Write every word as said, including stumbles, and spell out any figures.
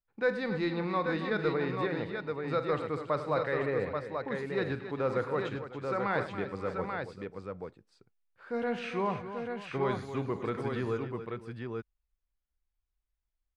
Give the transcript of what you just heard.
Дадим ей немного едова и денег за то, что спасла Кайлея. Пусть едет куда захочет, сама о себе позаботится. Хорошо, хорошо. Сквозь зубы процедила.